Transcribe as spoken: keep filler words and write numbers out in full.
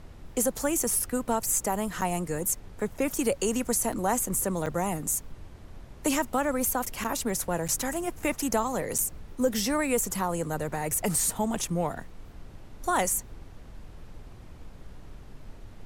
is a place to scoop up stunning high-end goods for fifty to eighty percent less than similar brands. They have buttery soft cashmere sweaters starting at fifty dollars, luxurious Italian leather bags, and so much more. Plus,